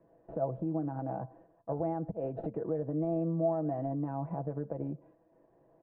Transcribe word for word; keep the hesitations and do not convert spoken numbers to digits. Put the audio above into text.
So he went on a, a rampage to get rid of the name Mormon and now have everybody